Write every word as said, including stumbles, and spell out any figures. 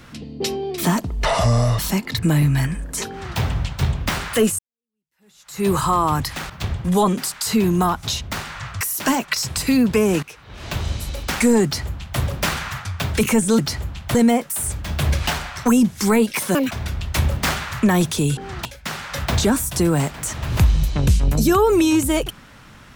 That perfect moment. They push too hard, want too much, expect too big. Good. Because limits, we break them. Nike. Just do it. Your music